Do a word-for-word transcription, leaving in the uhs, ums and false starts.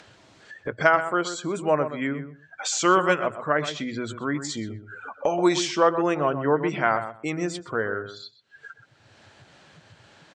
Epaphras, who is one of you, a servant of Christ Jesus, greets you, always struggling on your behalf in his prayers.